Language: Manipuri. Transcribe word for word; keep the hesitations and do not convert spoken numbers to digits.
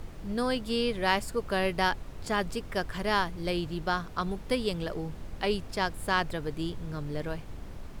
ꯅꯣꯏꯒꯤ ꯔꯥꯏꯁ ꯀꯨꯀꯔꯗ ꯆꯖꯤꯛꯀ ꯈꯔ ꯂꯩꯔꯤꯕ ꯑꯃꯨꯛꯇ ꯌꯦꯡꯂꯛꯎ, ꯑꯩ ꯆꯥꯛ ꯆꯥꯗ꯭ꯔꯕꯗꯤ ꯉꯝꯂꯔꯣꯏ꯫